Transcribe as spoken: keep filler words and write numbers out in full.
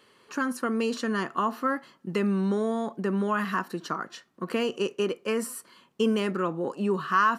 transformation I offer, the more the more I have to charge. Okay, it, it is inevitable. You have